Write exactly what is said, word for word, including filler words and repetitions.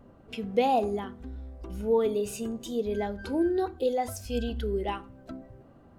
più bella, vuole sentire l'autunno e la sfioritura.